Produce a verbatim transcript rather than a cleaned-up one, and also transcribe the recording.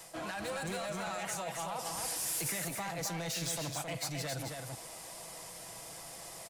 Nou, nu hebben we het wel echt wel gehad. Ik kreeg een paar sms'jes van een paar ex die zeiden van...